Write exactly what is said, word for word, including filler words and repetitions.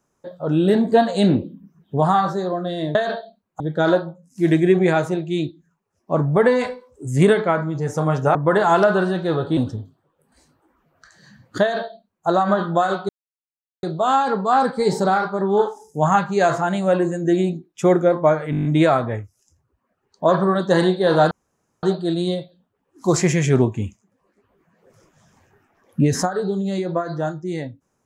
और लिंकन इन, वहाँ से उन्होंने वकालत की डिग्री भी हासिल की और बड़े ज़ीरक आदमी थे, समझदार, बड़े आला दर्जे के वकील थे। खैर, अल्लामा इकबाल के बार बार के इसरार पर वो वहाँ की आसानी वाली ज़िंदगी छोड़कर इंडिया आ गए और फिर उन्हें तहरीक आज़ादी के लिए कोशिशें शुरू की। ये सारी दुनिया ये बात जानती है